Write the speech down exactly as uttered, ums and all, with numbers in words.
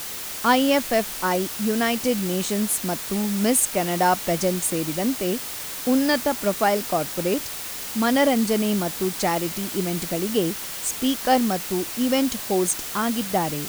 I F F I, United Nations ಮತ್ತು miss Canada pageant ಸೇರಿದಂತೆ ಉನ್ನತ ಪ್ರೊಫೈಲ್ ಕಾರ್ಪೊರೇಟ್, ಮನರಂಜನೆ ಮತ್ತು ಚಾರಿಟಿ ಇವೆಂಟ್‌ಗಳಿಗೆ ಸ್ಪೀಕರ್ ಮತ್ತು ಇವೆಂಟ್ ಹೋಸ್ಟ್ ಆಗಿದ್ದಾರೆ.